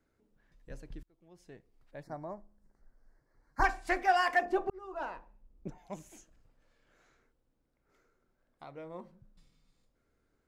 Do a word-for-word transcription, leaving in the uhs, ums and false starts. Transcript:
E essa aqui fica com você. Fecha a mão. Nossa. Abre a mão.